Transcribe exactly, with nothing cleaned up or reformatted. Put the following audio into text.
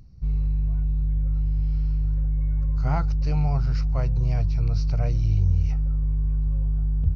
как ты можешь поднять настроение